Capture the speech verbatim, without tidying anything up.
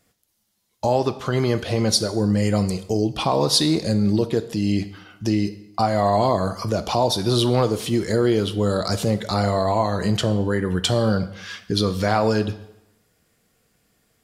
all the premium payments that were made on the old policy and look at the the I R R of that policy. This is one of the few areas where I think I R R, internal rate of return, is a valid